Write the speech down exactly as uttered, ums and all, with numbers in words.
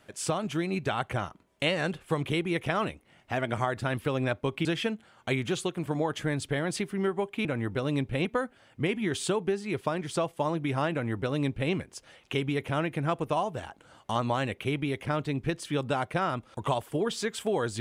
at Sandrini dot com. And from K B Accounting. Having a hard time filling that bookkeeper position? Are you just looking for more transparency from your bookkeeper on your billing and paper? Maybe you're so busy you find yourself falling behind on your billing and payments. K B Accounting can help with all that. Online at K B accounting pittsfield dot com or call four six four